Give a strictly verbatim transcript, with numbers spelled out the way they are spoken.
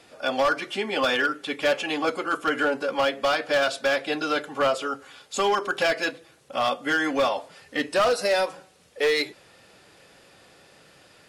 a large accumulator to catch any liquid refrigerant that might bypass back into the compressor, so we're protected uh, very well. It does have a